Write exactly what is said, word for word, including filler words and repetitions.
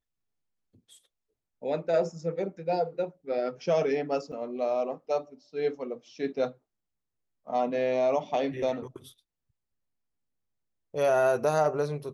هو انت اصلا سافرت دهب ده في في شهر ايه مثلا، ولا رحتها في الصيف ولا في الشتاء؟ يعني اروحها امتى إيه، انا؟ بص، يا دهب لازم